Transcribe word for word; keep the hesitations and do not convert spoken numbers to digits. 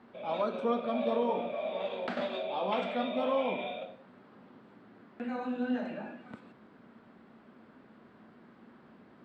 आवाज थोड़ा कम करो, आवाज कम करो। आवाज हो जाएगा।